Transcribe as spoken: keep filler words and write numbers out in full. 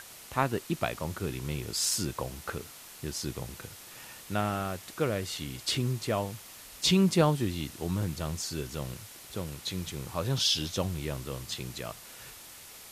它的一百公克里面有四公克，有四公克。那过来是青椒，青椒就是我们很常吃的这种这种青椒，好像时钟一样这种青椒。